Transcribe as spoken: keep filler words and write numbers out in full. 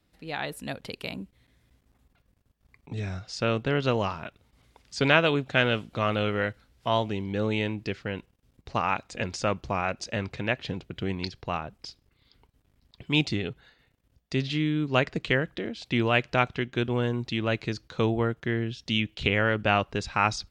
B I's note-taking. Yeah, so there's a lot. So now that we've kind of gone over all the million different plots and subplots and connections between these plots, me too. Did you like the characters? Do you like Doctor Goodwin? Do you like his co-workers? Do you care about this hospital